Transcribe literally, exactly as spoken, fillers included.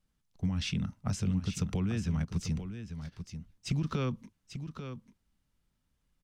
cu mașina, astfel cu încât mașina, să polueze mai puțin. Să polueze mai puțin. Sigur că, sigur că